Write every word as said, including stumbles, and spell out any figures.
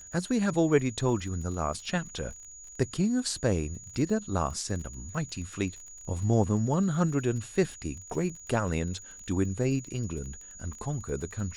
As we have already told you in the last chapter, the King of Spain did at last send a mighty fleet of more than one hundred fifty great galleons to invade England and conquer the country.